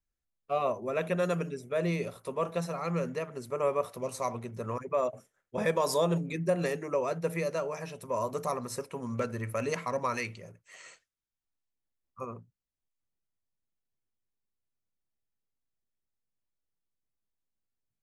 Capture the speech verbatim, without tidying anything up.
اه ولكن انا بالنسبه لي اختبار كاس العالم للانديه بالنسبه له هيبقى اختبار صعب جدا، وهيبقى وهيبقى ظالم جدا، لانه لو ادى فيه اداء وحش هتبقى قضيت على مسيرته من بدري، فليه؟ حرام عليك يعني. اه.